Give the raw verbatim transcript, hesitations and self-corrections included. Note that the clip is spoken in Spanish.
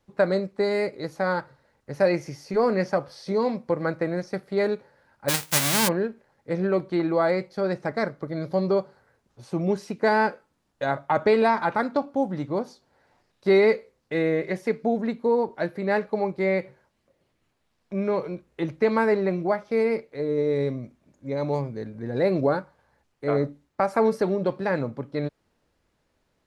justamente esa, esa decisión, esa opción por mantenerse fiel al español es lo que lo ha hecho destacar, porque en el fondo su música a- apela a tantos públicos que eh, ese público al final como que no, el tema del lenguaje, eh, digamos, de, de la lengua, Claro. eh, pasa a un segundo plano, porque en